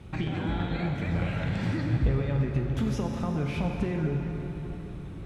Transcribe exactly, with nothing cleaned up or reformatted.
Et oui, on était tous en train de chanter le